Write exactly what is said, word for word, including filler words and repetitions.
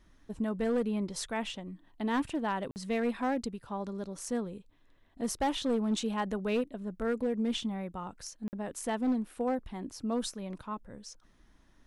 with nobility and discretion, and after that it was very hard to be called a little silly, especially when she had the weight of the burglared missionary box and about seven and fourpence, mostly in coppers.